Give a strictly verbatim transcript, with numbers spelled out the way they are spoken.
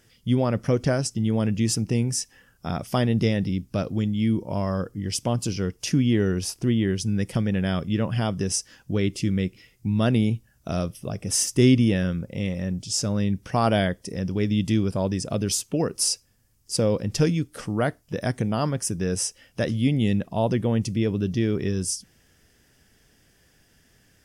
you want to protest and you want to do some things, uh, fine and dandy. But when you are, your sponsors are two years, three years, and they come in and out, you don't have this way to make money of like a stadium and selling product and the way that you do with all these other sports. So until you correct the economics of this, that union, all they're going to be able to do is